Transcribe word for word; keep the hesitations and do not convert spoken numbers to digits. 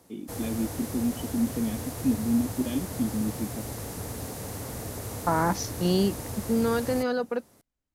Y las disfruto mucho, como se me hacen como muy naturales y muy ricas. Ah, sí, no he tenido la oportunidad